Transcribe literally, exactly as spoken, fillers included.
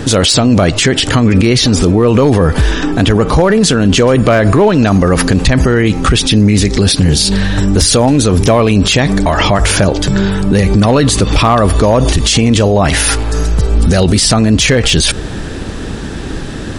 are sung by church congregations the world over, and her recordings are enjoyed by a growing number of contemporary Christian music listeners. The songs of Darlene Zschech are heartfelt. They acknowledge the power of God to change a life. They'll be sung in churches